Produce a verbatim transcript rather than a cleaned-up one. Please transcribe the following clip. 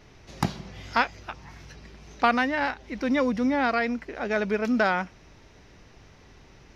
A panahnya itunya ujungnya arahin agak lebih rendah.